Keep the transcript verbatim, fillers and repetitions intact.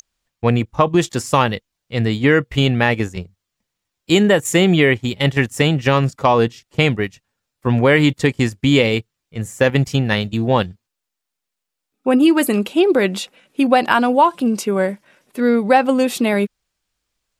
when he published a sonnet in the European magazine. In that same year, he entered Saint John's College, Cambridge, from where he took his B A in seventeen ninety-one. When he was in Cambridge, he went on a walking tour through revolutionary